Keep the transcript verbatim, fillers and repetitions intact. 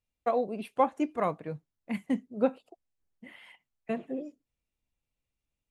O esporte próprio. Gosto